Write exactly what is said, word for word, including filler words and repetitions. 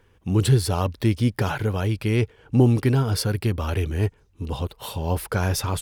مجھے ضابطے کی کارروائی کے ممکنہ اثر کے بارے میں بہت خوف کا احساس